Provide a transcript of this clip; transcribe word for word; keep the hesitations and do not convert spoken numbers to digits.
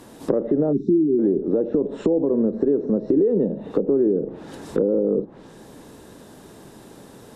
профинансировали за счет собранных средств населения, которые э,